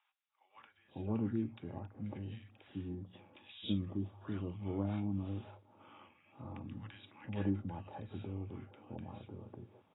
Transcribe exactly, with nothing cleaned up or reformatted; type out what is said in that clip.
or what it is that I can do to you in this sort of realm of um, what is my capability or my ability.